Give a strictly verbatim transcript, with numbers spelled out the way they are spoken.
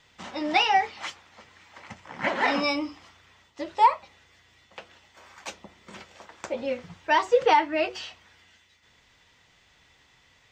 in there, and then zip that. Put your frosted beverage.